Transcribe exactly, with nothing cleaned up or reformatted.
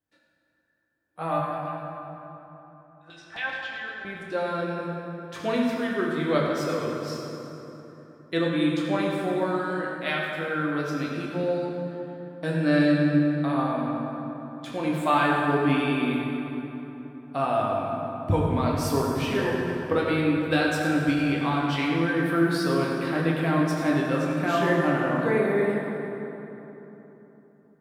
Um, this past year, we've done twenty-three review episodes. It'll be twenty-four after Resident Evil, and then um, twenty-five will be um, Pokemon Sword and Shield. But I mean, that's going to be on January first, so it kind of counts, kind of doesn't count. Sure. I don't know. Great area.